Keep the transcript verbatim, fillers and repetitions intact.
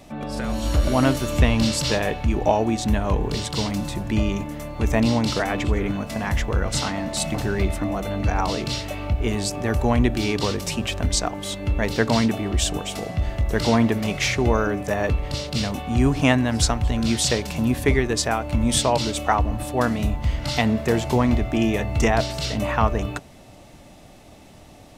One of the things that you always know is going to be with anyone graduating with an actuarial science degree from Lebanon Valley is they're going to be able to teach themselves, right? They're going to be resourceful. They're going to make sure that, you know, you hand them something, you say, can you figure this out? Can you solve this problem for me? And there's going to be a depth in how they